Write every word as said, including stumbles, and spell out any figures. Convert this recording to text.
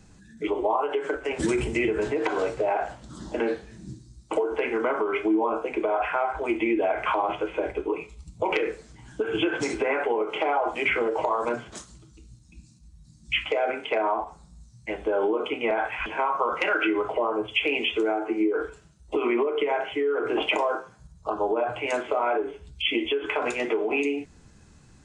There's a lot of different things we can do to manipulate that. And the important thing to remember is we want to think about how can we do that cost effectively. Okay, this is just an example of a cow's nutrient requirements, calving cow, and uh, looking at how her energy requirements change throughout the year. So we look at here at this chart on the left-hand side is she's just coming into weaning.